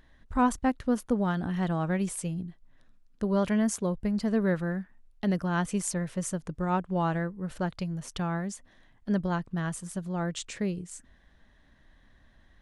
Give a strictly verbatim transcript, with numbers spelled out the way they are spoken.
Prospect was the one I had already seen, the wilderness sloping to the river, and the glassy surface of the broad water reflecting the stars and the black masses of large trees.